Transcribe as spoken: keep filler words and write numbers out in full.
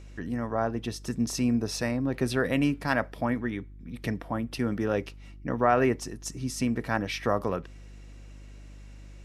you know, Riley just didn't seem the same? Like, is there any kind of point where you, you can point to and be like, you know, Riley, it's it's he seemed to kind of struggle a bit?